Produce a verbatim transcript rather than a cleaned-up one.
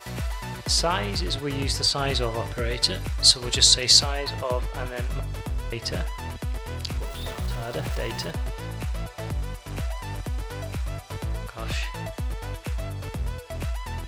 Size is we use the size of operator, so we'll just say size of and then data. Oops, that's harder, data. Gosh.